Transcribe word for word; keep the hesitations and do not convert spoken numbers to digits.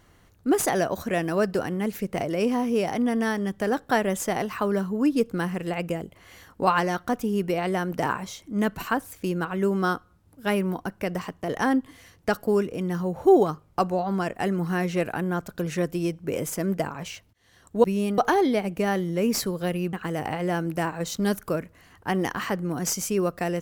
مسألة أخرى نود أن نلفت إليها هي أننا نتلقى رسائل حول هوية ماهر العقال وعلاقته بإعلام داعش. نبحث في معلومة غير مؤكدة حتى الآن تقول إنه هو أبو عمر المهاجر الناطق الجديد باسم داعش. وآل العقال ليسوا غريب على إعلام داعش. نذكر أن أحد مؤسسي وكالة